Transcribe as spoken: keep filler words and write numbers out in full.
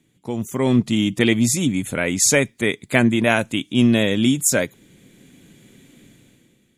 confronti televisivi fra i sette candidati in lizza.